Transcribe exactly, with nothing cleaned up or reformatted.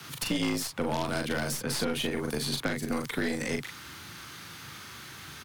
tease the wallet address associated with a suspected North Korean A P